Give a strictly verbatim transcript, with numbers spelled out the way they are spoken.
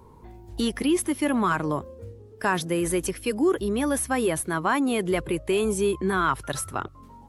и Кристофер Марло. Каждая из этих фигур имела свои основания для претензий на авторство.